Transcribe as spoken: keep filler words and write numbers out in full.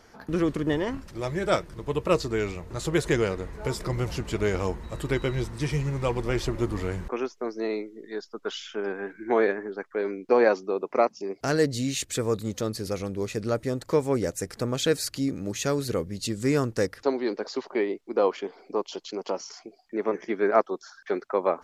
Duże utrudnienie? Dla mnie tak, no bo do pracy dojeżdżam. Na Sobieskiego jadę. Pestką bym szybciej dojechał, a tutaj pewnie dziesięć minut albo dwadzieścia minut dłużej. Korzystam z niej, jest to też e, moje, że tak powiem, dojazd do, do pracy. Ale dziś przewodniczący zarządu osiedla Piątkowo Jacek Tomaszewski musiał zrobić wyjątek. Zamówiłem taksówkę i udało się dotrzeć na czas. Niewątpliwy atut Piątkowa.